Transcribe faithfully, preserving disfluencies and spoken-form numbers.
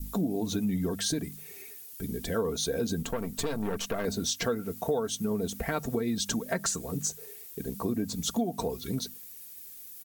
schools in New York City. Pignataro says in twenty ten, the Archdiocese charted a course known as Pathways to Excellence. It included some school closings.